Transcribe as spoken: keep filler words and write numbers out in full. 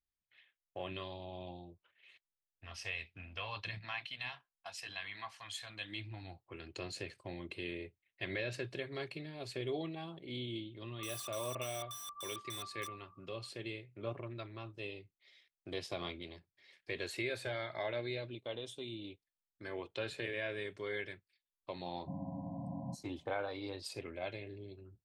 Uno, no sé, dos o tres máquinas hacen la misma función del mismo músculo. Entonces, como que en vez de hacer tres máquinas, hacer una y uno ya se ahorra, por último, hacer unas dos series, dos rondas más de, de esa máquina. Pero sí, o sea, ahora voy a aplicar eso y me gustó esa idea de poder como filtrar ahí el celular